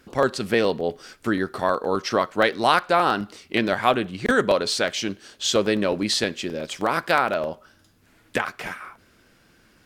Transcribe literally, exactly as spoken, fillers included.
parts available for your car or truck, right? Locked On in their How Did You Hear About Us section so they know we sent you. That's rock auto dot com.